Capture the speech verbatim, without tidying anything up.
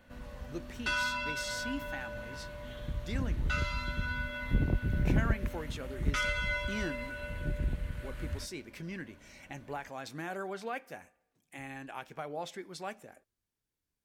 the peace. They see families dealing with it. Caring for each other is in what people see, the community. And Black Lives Matter was like that. And Occupy Wall Street was like that.